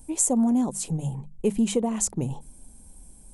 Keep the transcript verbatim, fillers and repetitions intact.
Marry someone else, you mean, if he should ask me?